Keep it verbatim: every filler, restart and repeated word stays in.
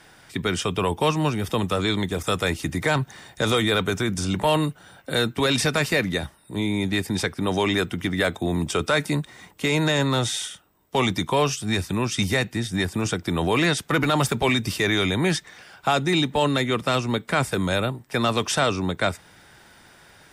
Περισσότερο ο κόσμος, γι' αυτό μεταδίδουμε και αυτά τα ηχητικά. Εδώ ο Γεραπετρίτης λοιπόν ε, του έλυσε τα χέρια η διεθνής ακτινοβολία του Κυριάκου Μητσοτάκη και είναι ένας πολιτικός διεθνούς, ηγέτης διεθνούς ακτινοβολίας. Πρέπει να είμαστε πολύ τυχεροί όλοι εμείς. Αντί λοιπόν να γιορτάζουμε κάθε μέρα και να δοξάζουμε κάθε